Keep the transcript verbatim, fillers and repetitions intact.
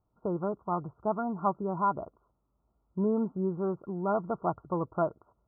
favorites while discovering healthier habits. Noom's users love the flexible approach,